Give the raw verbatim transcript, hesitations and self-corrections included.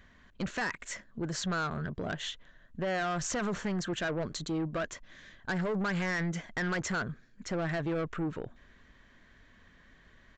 In fact," with a smile and a blush, "there are several things which I want to do, but I hold my hand and my tongue till I have your approval."